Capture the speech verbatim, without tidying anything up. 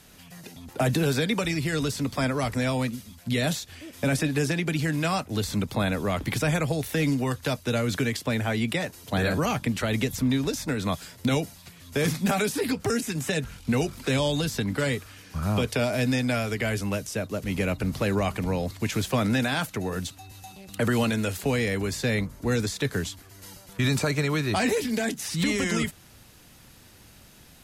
Uh, does anybody here listen to Planet Rock? And they all went, yes. And I said, does anybody here not listen to Planet Rock? Because I had a whole thing worked up that I was going to explain how you get Planet yeah. Rock and try to get some new listeners and all. Nope. Not a single person said, nope, they all listen. Great. Wow. But uh, and then uh, the guys in Let Zepp let me get up and play rock and roll, which was fun. And then afterwards, everyone in the foyer was saying, where are the stickers? You didn't take any with you? I didn't. I stupidly... You...